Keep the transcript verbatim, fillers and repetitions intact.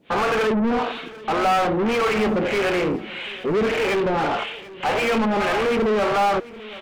அமல்களையும் அல்லாஹ் உண்மையுடைய பற்றிகளில் உதிர்க்கின்றார். அதிகமான நன்மைகளை அல்லாஹ்